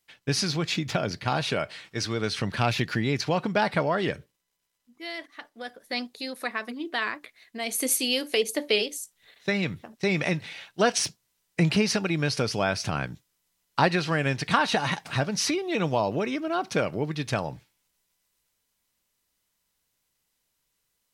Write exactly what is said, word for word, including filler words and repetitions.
This is what she does. Kasha is with us from Kasha Creates. Welcome back. How are you? Good. Well, thank you for having me back. Nice to see you face to face. Same, same. And let's, in case somebody missed us last time, I just ran into Kasha. I haven't seen you in a while. What have you been up to? What would you tell them?